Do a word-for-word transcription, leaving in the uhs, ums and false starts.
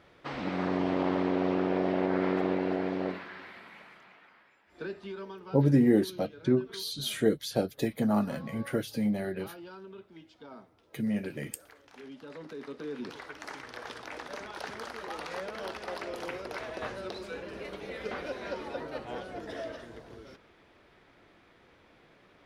Over the years, Batuque's strips have taken on an interesting narrative community.